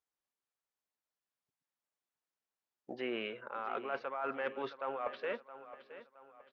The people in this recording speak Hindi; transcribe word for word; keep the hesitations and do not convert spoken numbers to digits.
जी, अ, अगला सवाल मैं पूछता हूँ आपसे।